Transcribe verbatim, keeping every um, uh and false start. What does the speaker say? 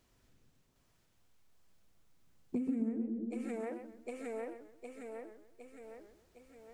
Uhum, uhum, uhum, uhum, uhum, uhum.